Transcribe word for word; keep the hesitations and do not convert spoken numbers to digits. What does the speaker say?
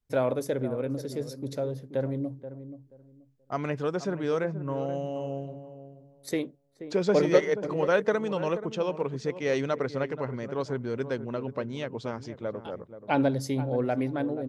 Administrador de servidores, no sé si has escuchado ese término. Administrador de servidores, no. Sí. Sí, o sea, sí, ejemplo, como tal el término no lo he escuchado, pero sí sé que hay una persona que pues mete los servidores de alguna compañía, cosas así, claro, claro. Ándale, sí, o la misma nube.